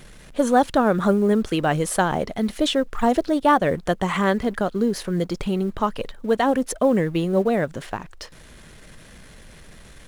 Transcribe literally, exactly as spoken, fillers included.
His left arm hung limply by his side, and Fisher privately gathered that the hand had got loose from the detaining pocket without its owner being aware of the fact.